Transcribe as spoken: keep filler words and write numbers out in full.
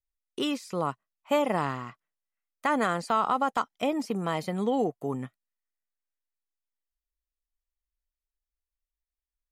Isla, herää. Tänään saa avata ensimmäisen luukun.